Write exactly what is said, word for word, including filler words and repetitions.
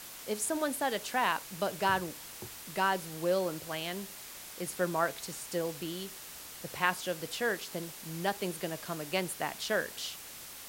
if someone set a trap, but God, God's will and plan is for Mark to still be the pastor of the church, then nothing's going to come against that church.